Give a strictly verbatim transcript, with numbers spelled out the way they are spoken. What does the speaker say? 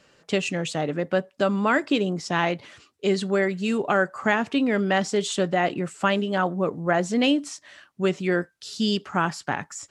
practitioner side of it, but the marketing side is where you are crafting your message so that you're finding out what resonates with your key prospects.